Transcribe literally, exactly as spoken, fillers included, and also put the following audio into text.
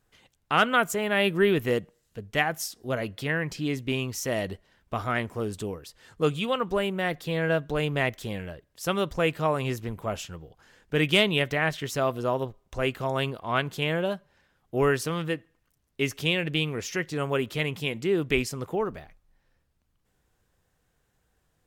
I'm not saying I agree with it, but that's what I guarantee is being said behind closed doors. Look, you want to blame Matt Canada, blame Matt Canada. Some of the play calling has been questionable. But again, you have to ask yourself, is all the play calling on Canada? Or is some of it, is Canada being restricted on what he can and can't do based on the quarterback?